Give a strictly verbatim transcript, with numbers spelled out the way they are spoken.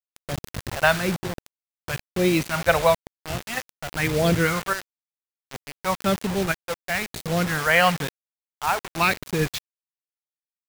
And I may, but please, I'm going to welcome you on it. I may wander over. If you feel comfortable, that's okay. Just wander around. But I would like to